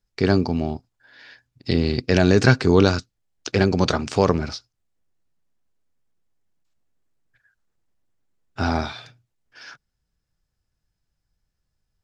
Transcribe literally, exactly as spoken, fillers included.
que eran como, eh, eran letras que vos las, eran como Transformers. Ah,